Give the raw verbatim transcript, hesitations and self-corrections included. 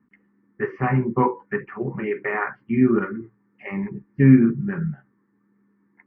the same book that taught me about Urim and Thummim.